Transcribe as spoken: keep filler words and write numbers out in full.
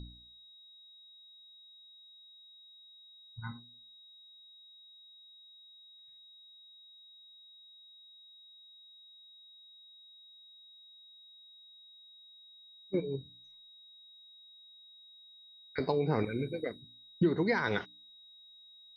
อืมแต่ตรงแถวนั้นก็แบบอยู่ทุกอย่างอ่ะ